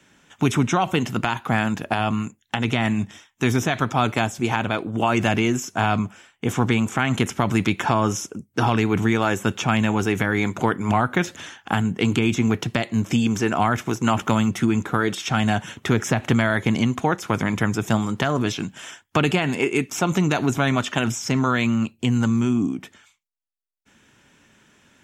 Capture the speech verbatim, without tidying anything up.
which would drop into the background. Um, and again, there's a separate podcast to be had about why that is. Um, if we're being frank, it's probably because Hollywood realized that China was a very important market, and engaging with Tibetan themes in art was not going to encourage China to accept American imports, whether in terms of film and television. But again, it, it's something that was very much kind of simmering in the mood.